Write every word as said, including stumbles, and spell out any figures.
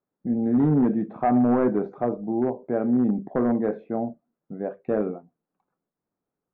Une ligne du tramway de Strasbourg permit une prolongation vers Kehl.